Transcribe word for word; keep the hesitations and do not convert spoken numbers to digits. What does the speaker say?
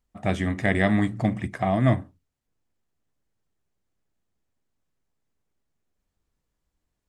adaptación quedaría muy complicado, ¿no?